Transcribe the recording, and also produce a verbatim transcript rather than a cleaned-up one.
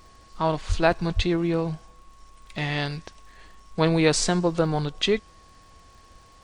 out of flat material, and when we assemble them on a jig,